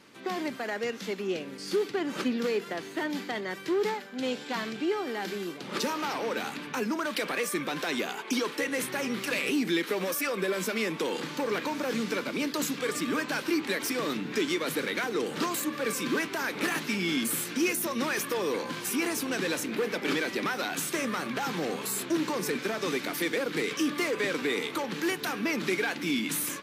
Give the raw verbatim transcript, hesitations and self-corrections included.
Tarde para verse bien. Super Silueta Santa Natura me cambió la vida. Llama ahora al número que aparece en pantalla y obtén esta increíble promoción de lanzamiento. Por la compra de un tratamiento Super Silueta Triple Acción, te llevas de regalo dos Super Silueta gratis. Y eso no es todo. Si eres una de las cincuenta primeras llamadas, te mandamos un concentrado de café verde y té verde completamente gratis.